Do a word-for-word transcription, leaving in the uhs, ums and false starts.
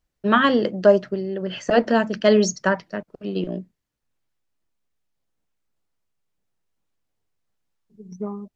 مع الدايت وال- والحسابات بتاعة الكالوريز بتاعتي بتاعت كل يوم. بالظبط.